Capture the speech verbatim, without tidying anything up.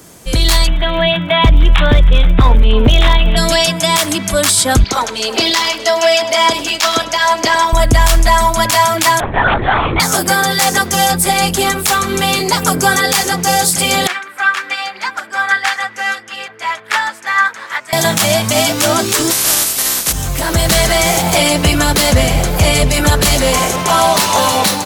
Me like the way that he put it on me. Me like the way that he push up on me. Me like the way that he go down, down, down, down, down, down, down. Never gonna let no girl take him from me. Never gonna let no girl steal him from me. Never gonna let a girl get that close now. I tell her, baby, you're too close. Come here, baby, hey, be my baby, hey, be my baby, oh, oh.